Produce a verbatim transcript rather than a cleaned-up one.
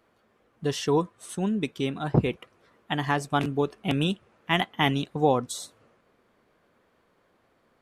The show soon became a hit and has won both Emmy and Annie Awards.